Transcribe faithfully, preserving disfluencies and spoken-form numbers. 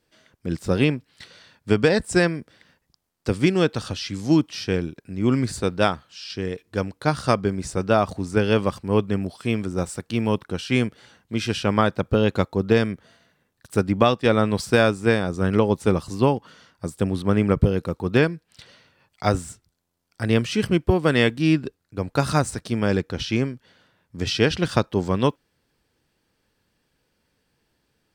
מלצרים, ובעצם תבינו את החשיבות של ניהול מסעדה, שגם ככה במסעדה אחוזי רווח מאוד נמוכים, וזה עסקים מאוד קשים. מי ששמע את הפרק הקודם, קצת דיברתי על הנושא הזה, אז אני לא רוצה לחזור, אז אתם מוזמנים לפרק הקודם. אז אני אמשיך מפה ואני אגיד, גם ככה העסקים האלה קשים, ושיש לך תובנות